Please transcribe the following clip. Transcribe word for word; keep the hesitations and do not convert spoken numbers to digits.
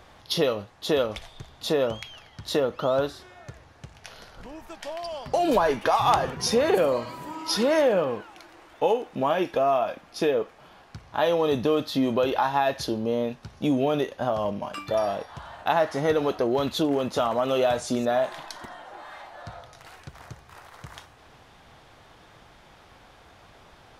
Chill, chill, chill, chill, cuz. Oh my god, chill, chill. Oh my god, chill. I didn't want to do it to you, but I had to, man. You wanted, oh my god. I had to hit him with the one two one time. I know y'all seen that.